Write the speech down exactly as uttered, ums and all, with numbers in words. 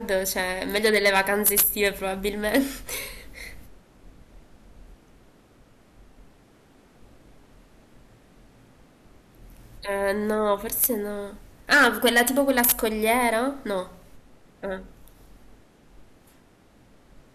cioè meglio delle vacanze estive probabilmente. Eh, no, forse no. Ah, quella tipo quella scogliera? No. Ah.